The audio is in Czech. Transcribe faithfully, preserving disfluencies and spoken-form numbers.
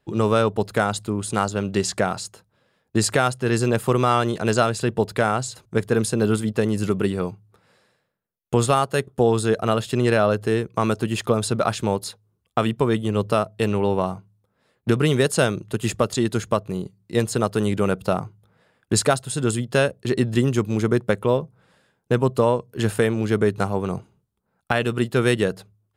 nového podcastu s názvem Discast. Discast je ryze neformální a nezávislý podcast, ve kterém se nedozvíte nic dobrýho. Pozlátek, pózy a naleštěný reality máme totiž kolem sebe až moc a výpovědní nota je nulová. Dobrým věcem totiž patří i to špatný, jen se na to nikdo neptá. V Discastu se dozvíte, že i dream job může být peklo, nebo to, že fame může být na hovno. A je dobrý to vědět,